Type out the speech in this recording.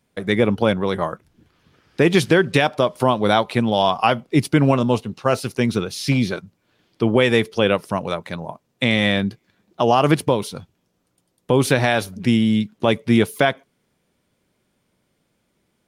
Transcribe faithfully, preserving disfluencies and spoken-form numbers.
They get them playing really hard. They just their depth up front without Kinlaw. I've it's been one of the most impressive things of the season, the way they've played up front without Kinlaw, and a lot of it's Bosa. Bosa has the like the effect